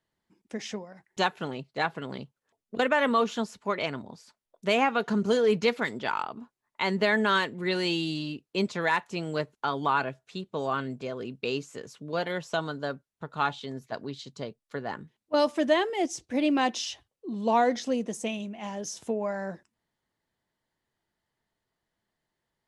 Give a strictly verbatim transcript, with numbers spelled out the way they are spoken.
For sure. Definitely. Definitely. What about emotional support animals? They have a completely different job and they're not really interacting with a lot of people on a daily basis. What are some of the precautions that we should take for them? Well, for them, it's pretty much largely the same as for